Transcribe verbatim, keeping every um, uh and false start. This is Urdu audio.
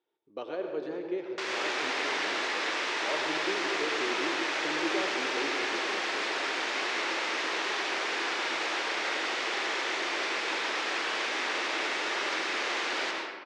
بغیر وجہ کے ہتھیار اور ہندو اسے دیوی چندرا کی گئی سمجھتے ہیں۔